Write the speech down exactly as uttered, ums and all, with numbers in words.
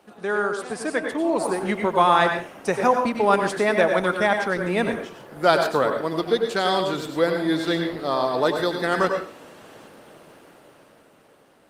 There are specific tools that you provide to help people understand that when they're capturing the image. That's correct. One of the big challenges when using uh, a light field camera